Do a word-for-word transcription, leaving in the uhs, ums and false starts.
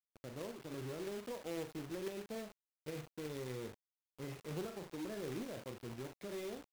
perdón, se nos llevan dentro, o simplemente este, es, es una costumbre de vida, porque yo creo